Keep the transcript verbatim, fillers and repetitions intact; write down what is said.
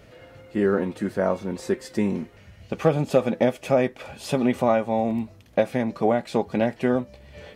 here in two thousand sixteen. The presence of an F-type seventy-five ohm F M coaxial connector